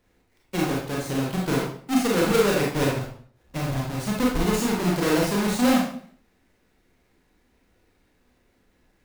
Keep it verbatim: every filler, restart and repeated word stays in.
El doctor se lo quitó y se lo dio de recuerdo. El ratoncito por eso encontró la solución.